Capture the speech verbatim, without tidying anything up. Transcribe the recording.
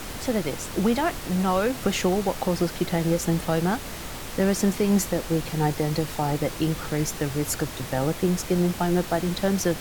Consider this. We don't know for sure what causes cutaneous lymphoma. There are some things that we can identify that increase the risk of developing skin lymphoma, but in terms of